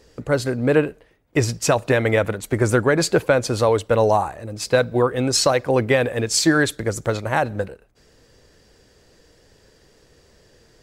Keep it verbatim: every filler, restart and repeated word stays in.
The president admitted it is itself damning evidence because their greatest defense has always been a lie. And instead, we're in the cycle again, and it's serious because the president had admitted it.